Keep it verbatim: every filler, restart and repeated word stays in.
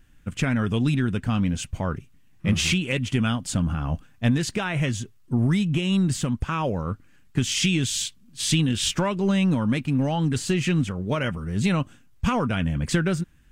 of China, or the leader of the Communist Party. And mm-hmm. she edged him out somehow. And this guy has regained some power because she is seen as struggling or making wrong decisions or whatever it is. You know, power dynamics. There doesn't